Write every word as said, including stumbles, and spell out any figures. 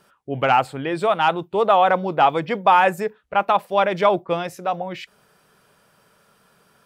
O braço lesionado toda hora mudava de base para estar fora de alcance da mão esquerda.